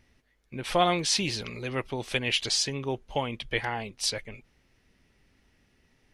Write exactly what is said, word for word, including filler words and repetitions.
In the following season, Liverpool finished a single point behind second.